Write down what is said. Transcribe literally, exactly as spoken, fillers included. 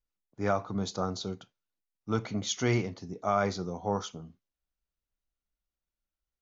the alchemist answered, looking straight into the eyes of the horseman.